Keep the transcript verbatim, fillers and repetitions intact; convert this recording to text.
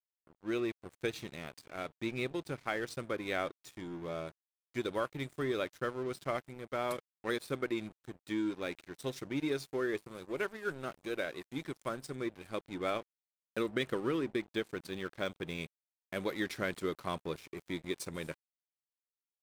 really proficient at. Uh, being able to hire somebody out to uh, do the marketing for you, like Trevor was talking about, or if somebody could do like your social medias for you or something, like whatever you're not good at, if you could find somebody to help you out, it'll make a really big difference in your company and what you're trying to accomplish if you can get somebody to